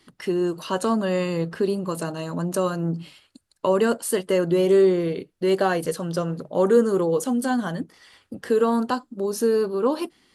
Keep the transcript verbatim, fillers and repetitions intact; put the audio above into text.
그 과정을 그린 거잖아요. 완전 어렸을 때 뇌를, 뇌가 이제 점점 어른으로 성장하는 그런 딱 모습으로